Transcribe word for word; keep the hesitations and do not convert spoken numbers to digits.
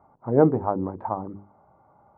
I am behind my time.